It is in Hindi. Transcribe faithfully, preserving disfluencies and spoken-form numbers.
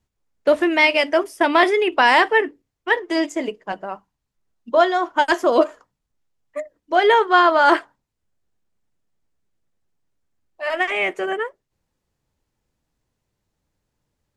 तो फिर मैं कहता हूँ समझ नहीं पाया पर पर दिल से लिखा था। बोलो हंसो। बोलो वाह वाह। है ना, ये अच्छा था ना।